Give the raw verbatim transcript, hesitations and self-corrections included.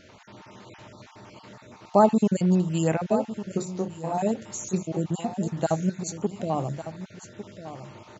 Полина Неверова выступает сегодня, недавно выступала.